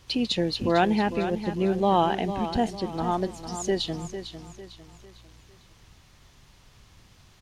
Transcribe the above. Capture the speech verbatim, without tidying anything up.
Teachers were unhappy with the new law and protested Muhammad's decision.